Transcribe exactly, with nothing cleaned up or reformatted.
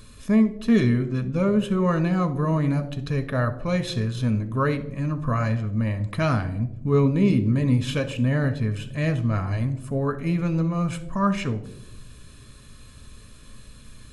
Think, too, that those who are now growing up to take our places in the great enterprise of mankind will need many such narratives as mine for even the most partial